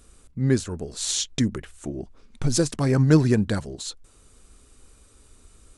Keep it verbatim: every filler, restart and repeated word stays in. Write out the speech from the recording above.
Miserable, stupid fool, possessed by a million devils.